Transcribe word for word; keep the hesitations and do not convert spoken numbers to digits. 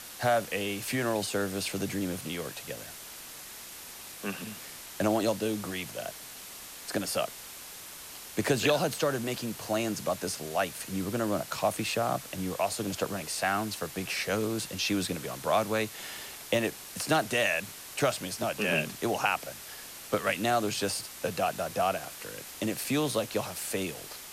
have a funeral service for the dream of New York together. Mm-hmm. And I want y'all to grieve that. It's gonna suck. Because y'all had started making plans about this life, and you were gonna run a coffee shop, and you were also gonna start running sounds for big shows, and she was gonna be on Broadway. And it, it's not dead. Trust me, it's not dead. Mm-hmm. It will happen. But right now, there's just a dot, dot, dot after it. And it feels like y'all have failed.